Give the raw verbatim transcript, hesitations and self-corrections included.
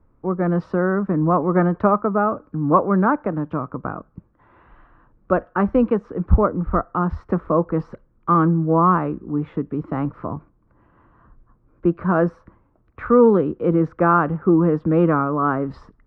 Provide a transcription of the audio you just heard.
we're going to serve and what we're going to talk about and what we're not going to talk about. But I think it's important for us to focus on why we should be thankful. Because truly it is God who has made our lives